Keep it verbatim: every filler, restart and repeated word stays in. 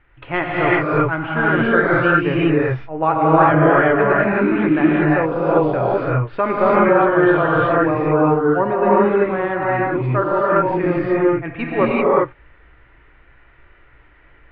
can't. So I'm sure we're starting to see this a lot more and more and more. And the conclusion that so also some customers are starting to say, well, we're formulating plans, we'll start opening soon, and people are